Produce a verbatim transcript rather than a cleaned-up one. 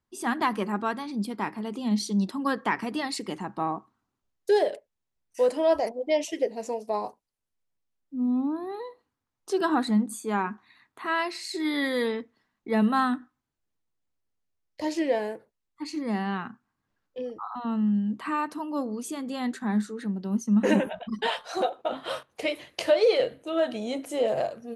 你想打给他包，但是你却打开了电视，你通过打开电视给他包。对，我通过打开电视给他送包。嗯，这个好神奇啊！他是人吗？他是人。他是人啊。嗯。嗯，他通过无线电传输什么东西吗？可以可以这么理解。嗯，